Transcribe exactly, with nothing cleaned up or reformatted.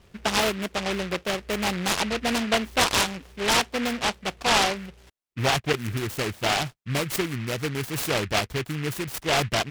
pahayag ni Pangulong Duterte na naabot na ng bansa ang flattening of the curve. Like what you hear so far? Make sure you never miss a show by clicking the subscribe button.